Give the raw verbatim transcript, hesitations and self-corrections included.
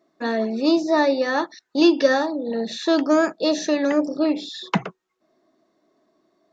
La Vyssaïa Liga, le second échelon russe.